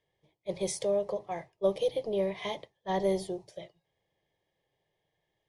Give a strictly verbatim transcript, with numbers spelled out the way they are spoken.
and Historical Art, located near Het Ladeuzeplein.